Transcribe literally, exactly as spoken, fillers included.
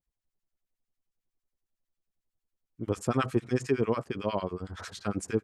بس أنا في دنيسي دلوقتي ضاع عشان سِبت